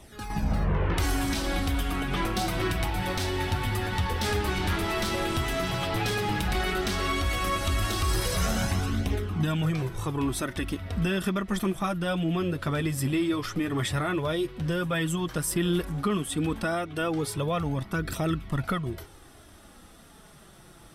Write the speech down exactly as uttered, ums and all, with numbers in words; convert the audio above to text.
د مهمو خبرونو سرټکی د خیبر پښتونخوا د مومند قبایلی ضلع یو شمیر مشران وای د بایزو تحصیل غنو سیمو ته د وسلوالو ورتګ خلک پر کډو